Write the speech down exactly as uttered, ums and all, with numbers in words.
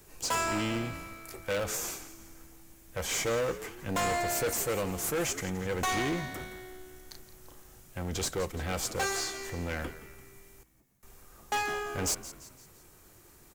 So E, F, F sharp, and then at the fifth fret on the first string we have a G, and we just go up in half steps from there. And